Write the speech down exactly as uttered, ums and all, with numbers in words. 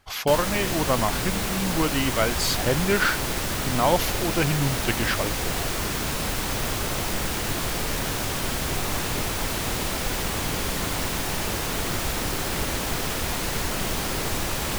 Vorne oder nach hinten wurde jeweils händisch hinauf oder hinunter geschaltet.